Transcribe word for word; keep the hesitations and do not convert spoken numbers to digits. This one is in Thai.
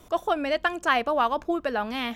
ก็คนไม่ได้ตั้งใจปะวะก็พูดไปแล้วไง